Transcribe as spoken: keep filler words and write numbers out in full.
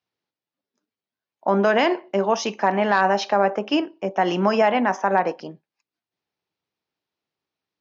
Ondoren, egosi kanela adaxka batekin eta limoiaren azalarekin.